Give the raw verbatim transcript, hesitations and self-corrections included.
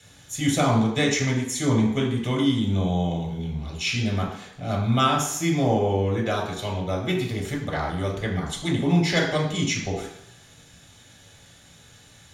si usavano decime edizioni, in quel di Torino, al cinema eh, Massimo, le date sono dal ventitré febbraio al tre marzo, quindi con un certo anticipo.